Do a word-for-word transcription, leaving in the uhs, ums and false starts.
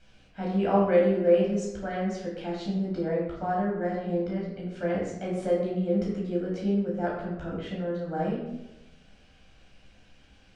Had he already laid his plans for catching the daring plotter red-handed in France and sending him to the guillotine without compunction or delay?